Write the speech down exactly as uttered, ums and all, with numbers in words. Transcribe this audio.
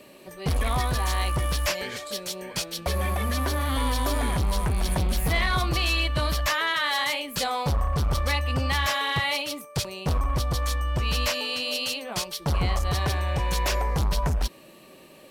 Cause we don't like fish too. Tell me those eyes don't recognize we belong together.